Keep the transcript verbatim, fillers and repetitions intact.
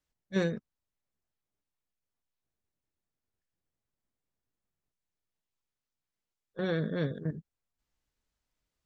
うん。うんうんうん。